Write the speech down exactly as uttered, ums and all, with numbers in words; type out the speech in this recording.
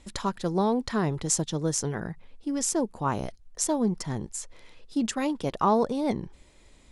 I've talked a long time to such a listener. He was so quiet, so intense. He drank it all in.